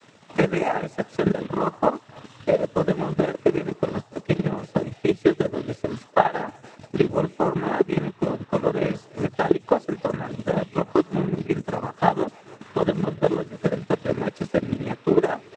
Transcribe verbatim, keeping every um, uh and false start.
que realizarse en el rojo, pero podemos ver que viene con los pequeños orificios de donde se dispara. De igual forma viene con colores metálicos en tonalidad rojos muy bien trabajados. Podemos ver los diferentes remaches en miniatura.